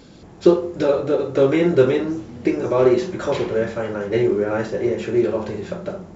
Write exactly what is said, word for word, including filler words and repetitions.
So the, the, the main the main thing about it is because of the very fine line then you realise that eh actually a lot of things is fucked up